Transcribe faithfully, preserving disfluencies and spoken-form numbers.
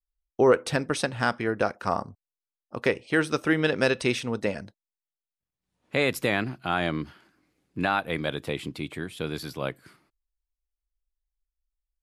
or at ten percent happier dot com. Okay, here's the three-minute meditation with Dan. Hey, it's Dan. I am not a meditation teacher, so this is like